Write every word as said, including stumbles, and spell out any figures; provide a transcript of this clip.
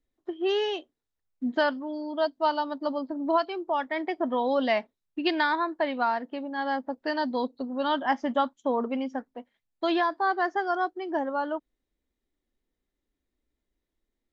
ही जरूरत वाला, मतलब बोल सकते बहुत ही इंपॉर्टेंट एक रोल है, क्योंकि ना हम परिवार के बिना रह सकते ना दोस्तों के बिना, और ऐसे जॉब छोड़ भी नहीं सकते। तो या तो आप ऐसा करो, अपने घर वालों